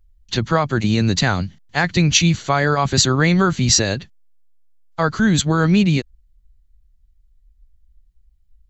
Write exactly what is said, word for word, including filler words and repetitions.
to property in the town, Acting Chief Fire Officer Ray Murphy said. Our crews were immediate.